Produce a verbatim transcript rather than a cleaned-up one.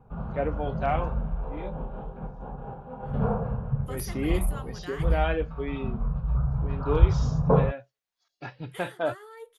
Quero voltar um dia. Conheci, conheci a muralha, fui, fui em dois. É. Ai,